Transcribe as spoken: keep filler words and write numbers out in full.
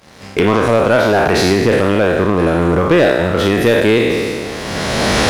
Hemos dejado atrás la presidencia española de turno de la Unión Europea, una presidencia que